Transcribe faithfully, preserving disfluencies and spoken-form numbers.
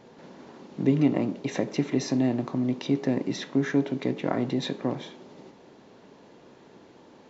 Being an effective listener and a communicator is crucial to get your ideas across.